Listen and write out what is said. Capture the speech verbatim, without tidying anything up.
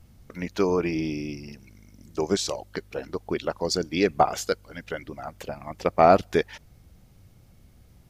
fornitori dove so che prendo quella cosa lì e basta, e poi ne prendo un'altra, un'altra parte.